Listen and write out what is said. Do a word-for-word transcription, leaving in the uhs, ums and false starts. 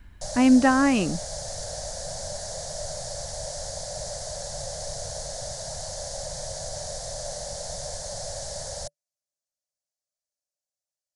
I am dying.